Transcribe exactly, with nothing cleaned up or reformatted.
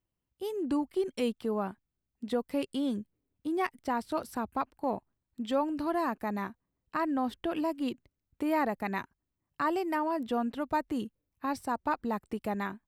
ᱤᱧ ᱫᱩᱠᱤᱧ ᱟᱹᱭᱠᱟᱹᱣᱟ ᱡᱚᱠᱷᱮᱡ ᱤᱧ ᱤᱧᱟᱹᱜ ᱪᱟᱥᱚᱜ ᱥᱟᱯᱟᱵ ᱠᱚ ᱡᱚᱝ ᱫᱷᱚᱨᱟ ᱟᱠᱟᱱᱟ ᱟᱨ ᱱᱚᱥᱴᱚᱜ ᱞᱟᱹᱜᱤᱫ ᱛᱮᱭᱟᱨ ᱟᱠᱟᱱᱟ ᱾ ᱟᱞᱮ ᱱᱟᱶᱟ ᱡᱚᱱᱛᱨᱚᱯᱟᱹᱛᱤ ᱟᱨ ᱥᱟᱯᱟᱵ ᱞᱟᱹᱠᱛᱤ ᱠᱟᱱᱟ ᱾